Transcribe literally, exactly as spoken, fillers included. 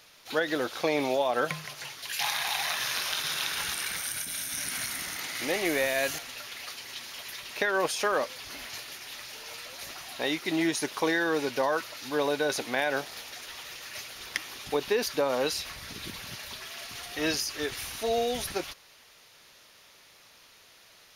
regular clean water. And then you add Karo syrup. Now you can use the clear or the dark, really doesn't matter. What this does is it fools the